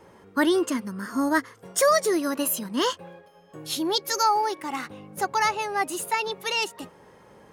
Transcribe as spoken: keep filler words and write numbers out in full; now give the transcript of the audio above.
おりんちゃんの魔法は超重要ですよね。秘密が多いからそこら辺は実際にプレイして